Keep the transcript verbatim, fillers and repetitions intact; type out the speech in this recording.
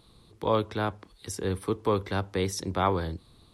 Football Club is a football club based in Barwon.